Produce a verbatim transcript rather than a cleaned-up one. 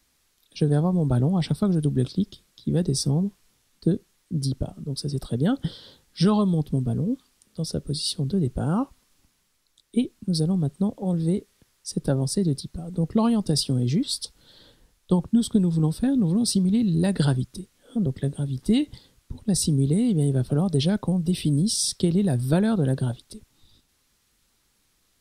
je vais avoir mon ballon à chaque fois que je double-clique qui va descendre de dix pas. Donc ça c'est très bien. Je remonte mon ballon dans sa position de départ et nous allons maintenant enlever cette avancée de dix pas. Donc l'orientation est juste. Donc nous ce que nous voulons faire, nous voulons simuler la gravité. Donc la gravité, pour la simuler, eh bien, il va falloir déjà qu'on définisse quelle est la valeur de la gravité.